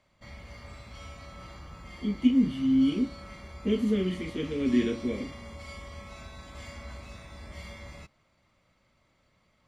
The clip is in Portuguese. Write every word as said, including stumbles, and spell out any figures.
Entendi. Quantos anos tem sua geladeira atual?